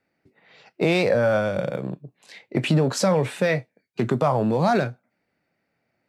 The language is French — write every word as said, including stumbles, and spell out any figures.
Et, euh, et puis donc ça, on le fait quelque part en morale,